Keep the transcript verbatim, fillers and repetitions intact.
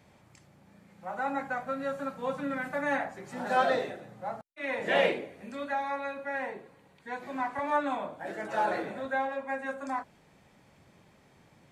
ప్రధాన దగ్ధం చేస్తున్న దోషులను వెంటనే శిక్షించాలి. హిందూ దేవాలయాలపై చేస్తున్న అక్రమాలను హిందూ దేవాలయాలపై చేస్తున్న